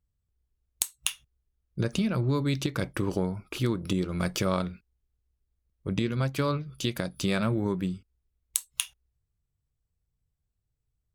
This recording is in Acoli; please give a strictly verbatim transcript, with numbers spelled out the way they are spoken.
Latin awobi tye ka tuko ki odilo macol. Odilo macol tye ka tyene awobi.